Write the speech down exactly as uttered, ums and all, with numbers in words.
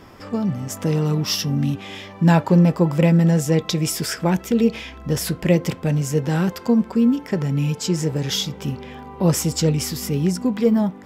Nestajala u šumi. Nakon nekog vremena zečevi su shvatili da su pretrpani zadatkom koji nikada neće završiti. Osjećali su se izgubljeno